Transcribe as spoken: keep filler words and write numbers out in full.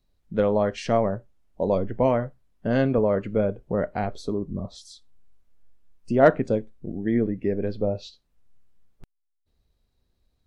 that a large shower, a large bar, and a large bed were absolute musts. The architect really gave it his best.